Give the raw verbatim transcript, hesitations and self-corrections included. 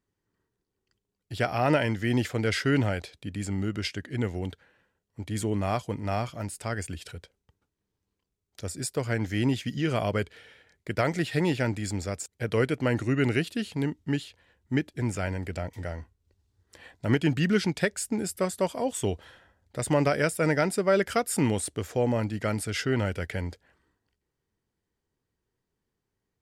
Ich erahne ein wenig von der Schönheit, die diesem Möbelstück innewohnt und die so nach und nach ans Tageslicht tritt. Das ist doch ein wenig wie Ihre Arbeit. Gedanklich hänge ich an diesem Satz. Er deutet mein Grübeln richtig, nimmt mich mit in seinen Gedankengang. Na, mit den biblischen Texten ist das doch auch so, dass man da erst eine ganze Weile kratzen muss, bevor man die ganze Schönheit erkennt.